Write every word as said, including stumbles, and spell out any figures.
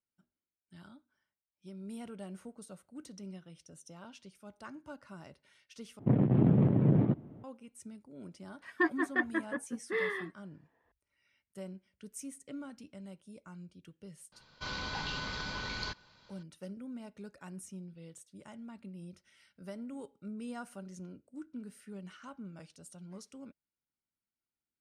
Ja? Je mehr du deinen Fokus auf gute Dinge richtest, ja, Stichwort Dankbarkeit, Stichwort oh, geht's mir gut, ja, umso mehr ziehst du davon an. Denn du ziehst immer die Energie an, die du bist. Und wenn du mehr Glück anziehen willst, wie ein Magnet, wenn du mehr von diesen guten Gefühlen haben möchtest, dann musst du